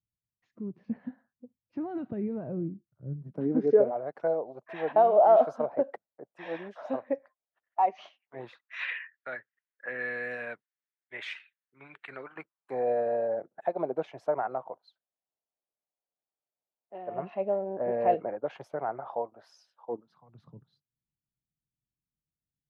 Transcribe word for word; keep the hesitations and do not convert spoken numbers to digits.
سكوتر. شوف أنا طيبة أوي. أنتِ طيبة جدًا على فكرة، والطيبة دي آه، مش في آه. صالحِك، الطيبة دي مش في صالحِك. عادي. ماشي. طيب آآ ماشي، ممكن أقول لِك حاجة ما نقدرش نستغنى عنها خالص. آآ تمام؟ حاجة آآ حلو. ما نقدرش نستغنى عنها خالص، خالص، خالص، خالص.